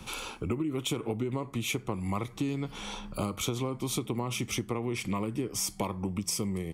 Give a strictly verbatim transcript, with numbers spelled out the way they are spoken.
Dobrý večer oběma, píše pan Martin. Přes léto se, Tomáši, připravuješ na ledě s Pardubicemi.